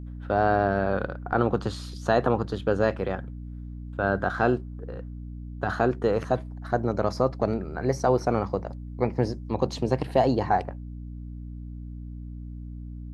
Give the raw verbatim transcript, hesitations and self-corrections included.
فانا ما كنتش ساعتها ما كنتش بذاكر يعني. فدخلت دخلت خد خدنا دراسات، كنا لسه اول سنه ناخدها، كنت مز... ما كنتش مذاكر فيها اي حاجه.